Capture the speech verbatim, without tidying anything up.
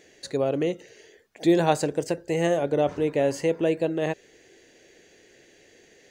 इसके बारे में डिटेल हासिल कर सकते हैं। अगर आपने कैसे अप्लाई करना है